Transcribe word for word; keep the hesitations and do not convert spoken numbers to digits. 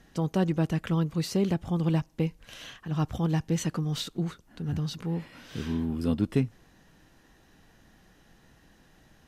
tenta du Bataclan et de Bruxelles d'apprendre la paix. Alors apprendre la paix, ça commence où, Thomas d'Ansbourg ? Vous vous en doutez ?